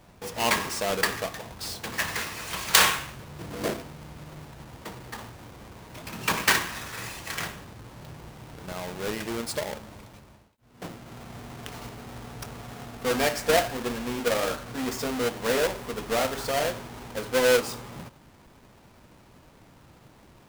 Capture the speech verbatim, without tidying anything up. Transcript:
onto the side of the cut box. Now ready to install it. For our next step, we're going to need our pre-assembled rail for the driver's side, as well as